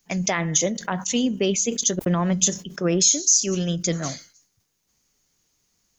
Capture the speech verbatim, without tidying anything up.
and tangent are three basic trigonometric equations you'll need to know.